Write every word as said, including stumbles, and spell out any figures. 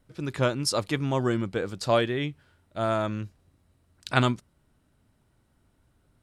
Open the curtains. I've given my room a bit of a tidy, um, and I'm